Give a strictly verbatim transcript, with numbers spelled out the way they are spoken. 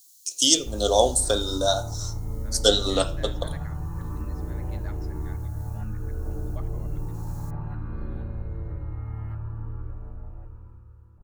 كتير من العنف في ال في ال